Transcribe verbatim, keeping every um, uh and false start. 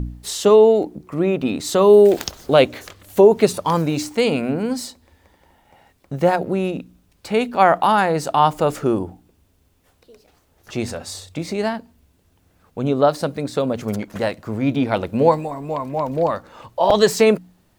so greedy, so like focused on these things that we take our eyes off of who? Jesus. Jesus. Do you see that? When you love something so much, when you that greedy heart, like more, more, more, more, more, all the same,